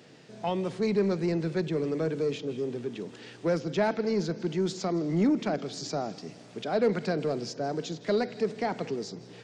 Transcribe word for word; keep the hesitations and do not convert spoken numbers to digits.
on the freedom of the individual and the motivation of the individual. Whereas the Japanese have produced some new type of society, which I don't pretend to understand, which is collective capitalism.